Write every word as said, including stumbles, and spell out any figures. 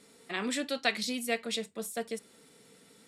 A můžu to tak říct, jako že v podstatě